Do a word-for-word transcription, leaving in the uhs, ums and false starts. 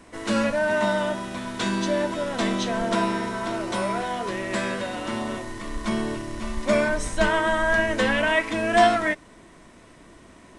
First sign that I could ever